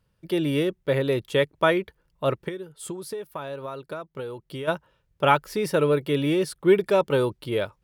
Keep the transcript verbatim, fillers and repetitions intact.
के लिए पहले चेक पाइट और फिर सूसे फ़ायरवॉल का प्रयोग किया, प्रॉक्सी सर्वर के लिए स्क्विड का प्रयोग किया।